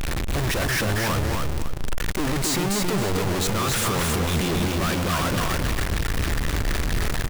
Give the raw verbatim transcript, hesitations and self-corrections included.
Objection one. It would seem that the woman was not formed immediately by God.